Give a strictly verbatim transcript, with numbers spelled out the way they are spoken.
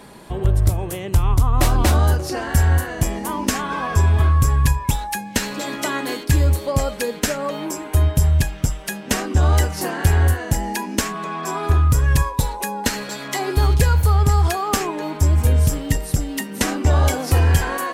What's going on? One more time. Oh no. Just find a cure for the dough. One more time. Ain't no cure for the hope. It's a sweet, sweet. One more time.